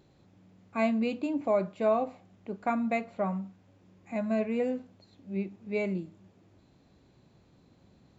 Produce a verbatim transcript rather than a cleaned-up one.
I am waiting for Geoff to come back from Amaryllis Ville